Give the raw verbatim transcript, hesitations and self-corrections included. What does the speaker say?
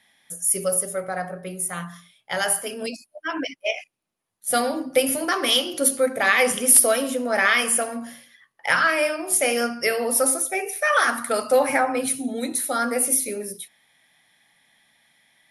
Se você for parar para pensar, elas têm muito fundamento, são tem fundamentos por trás, lições de morais, são ah, eu não sei, eu, eu sou suspeita de falar, porque eu tô realmente muito fã desses filmes.